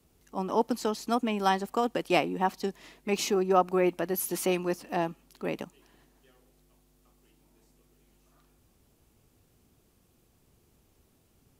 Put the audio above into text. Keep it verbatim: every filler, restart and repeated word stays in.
On open source, not many lines of code, but yeah, you have to make sure you upgrade, but it's the same with um, Gradle.